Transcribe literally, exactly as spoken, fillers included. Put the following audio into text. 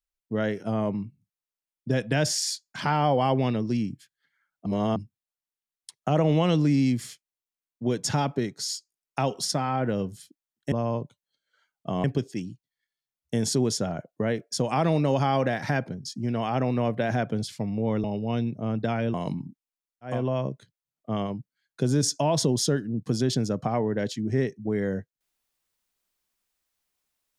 right? Um, that that's how I want to leave. Um, I don't want to leave with topics outside of dialogue, um, empathy, and suicide, right? So I don't know how that happens. You know, I don't know if that happens from more on one uh, dialogue, um, dialogue, um, because it's also certain positions of power that you hit where